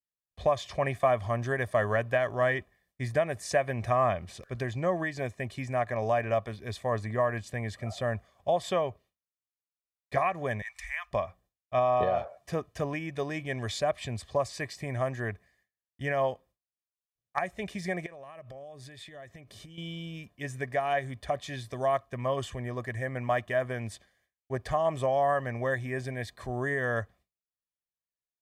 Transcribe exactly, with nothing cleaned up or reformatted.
plus twenty-five hundred, if I read that right. He's done it seven times, but there's no reason to think he's not going to light it up as, as far as the yardage thing is concerned. Also, Godwin in Tampa uh, yeah. to, to lead the league in receptions, plus sixteen hundred. You know, I think he's going to get a lot of balls this year. I think he is the guy who touches the rock the most when you look at him and Mike Evans. With Tom's arm and where he is in his career,